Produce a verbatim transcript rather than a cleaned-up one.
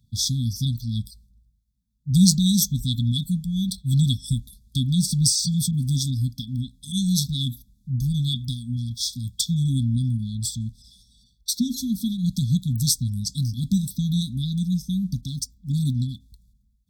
So I think, like, these days, with, like, a microbrand, you need a hook. There needs to be some sort of visual hook that will always, like, bring up that much, like, to you in memory. And so, still trying to figure out what the hook of this thing is. It might be the thirty-eight millimeter thing, but that's really not